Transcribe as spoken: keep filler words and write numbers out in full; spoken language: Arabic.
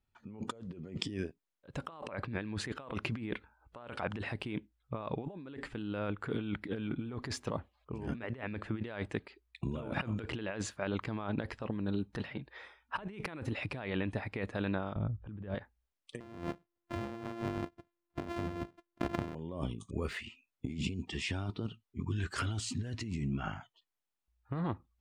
المقدمة كذا. تقاطعك مع الموسيقار الكبير طارق عبد الحكيم وضم لك في الأوركسترا ومع دعمك في بدايتك وحبك للعزف على الكمان أكثر من التلحين. هذه كانت الحكاية اللي أنت حكيتها لنا في البداية. والله وفي يجي أنت شاطر يقول لك خلاص لا تجي معه. ها